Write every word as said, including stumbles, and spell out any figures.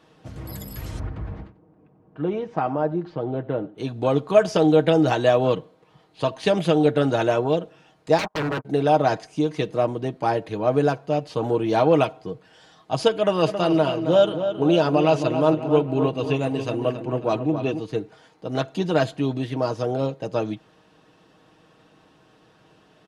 कुठलंही सामाजिक संघटन एक बळकट संघटन झाल्यावर, सक्षम संघटन झाल्यावर त्या संघटनेला राजकीय क्षेत्रामध्ये पाय ठेवावे लागतात, समोर यावं लागतं। असं करत असताना जर कोणी आम्हाला सन्मानपूर्वक बोलत असेल आणि सन्मानपूर्वक वागणूक देत असेल तर नक्कीच राष्ट्रीय ओबीसी महासंघ त्याचा